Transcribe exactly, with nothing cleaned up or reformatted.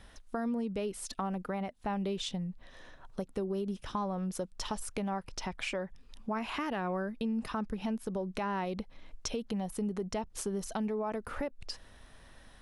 firmly based on a granite foundation, like the weighty columns of Tuscan architecture. Why had our incomprehensible guide taken us into the depths of this underwater crypt?